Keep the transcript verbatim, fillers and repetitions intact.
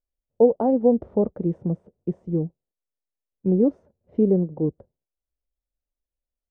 All I want for Christmas is you. Muse, Feeling Good.